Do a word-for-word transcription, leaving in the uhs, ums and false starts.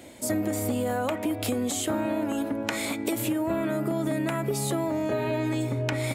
Sympathy, I hope you can show me. If you wanna go, then I'll be so lonely.